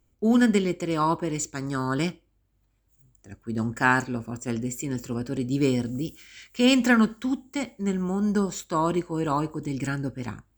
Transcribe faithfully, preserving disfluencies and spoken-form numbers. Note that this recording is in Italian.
Una delle tre opere spagnole, tra cui Don Carlo, Forza del destino e Il trovatore di Verdi, che entrano tutte nel mondo storico eroico del grande operato.